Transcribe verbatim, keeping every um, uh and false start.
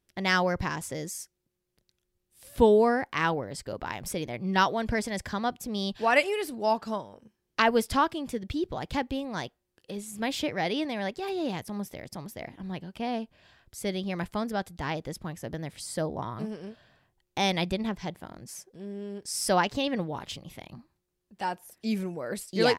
An hour passes. Four hours go by. I'm sitting there. Not one person has come up to me. Why didn't you just walk home? I was talking to the people. I kept being like, is my shit ready? And they were like, yeah, yeah, yeah. It's almost there. It's almost there. I'm like, okay. I'm sitting here. My phone's about to die at this point because I've been there for so long. Mm-hmm. And I didn't have headphones. Mm. So I can't even watch anything. That's even worse. You're yeah. like